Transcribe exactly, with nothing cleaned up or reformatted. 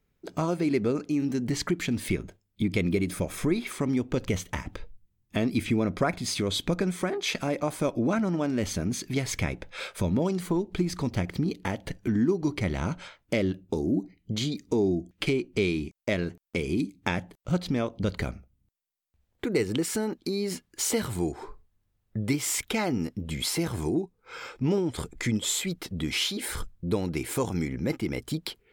are available in the description field. You can get it for free from your podcast app. And if you want to practice your spoken French, I offer one-on-one lessons via Skype. For more info, please contact me at logokala, L O G O K A L A, at hotmail dot com. Today's lesson is cerveau. Des scans du cerveau montrent qu'une suite de chiffres dans des formules mathématiques